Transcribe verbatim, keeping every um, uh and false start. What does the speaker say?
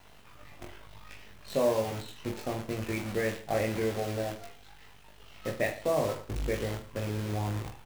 So, should something to eat bread are endurable that the fat flour is better than lean one.